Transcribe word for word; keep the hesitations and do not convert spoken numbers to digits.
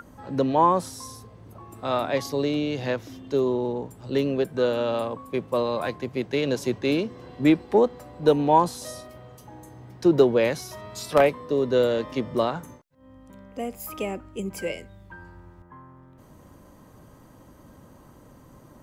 The mosque uh, actually have to link with the people activity in the city. We put the mosque to the west, straight to the Qibla. Let's get into it.